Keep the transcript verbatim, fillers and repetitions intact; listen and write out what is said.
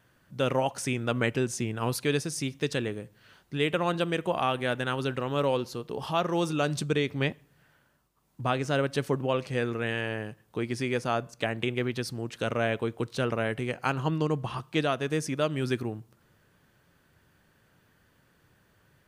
The rock scene, the metal scene, और उसकी वजह से सीखते चले गए. लेटर ऑन जब मेरे को आ गया, then I was a drummer also, तो हर रोज़ लंच ब्रेक में बाकी सारे बच्चे फुटबॉल खेल रहे हैं, कोई किसी के साथ कैंटीन के पीछे स्मूच कर रहा है, कोई कुछ चल रहा है, ठीक है, एंड हम दोनों भाग के जाते थे सीधा म्यूज़िक रूम.